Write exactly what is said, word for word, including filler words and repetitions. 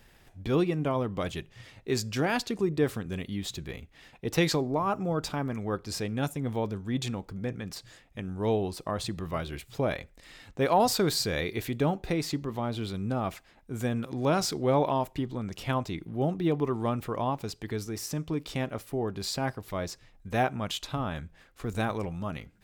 billion dollar budget is drastically different than it used to be. It takes a lot more time and work, to say nothing of all the regional commitments and roles our supervisors play. They also say if you don't pay supervisors enough, then less well-off people in the county won't be able to run for office because they simply can't afford to sacrifice that much time for that little money.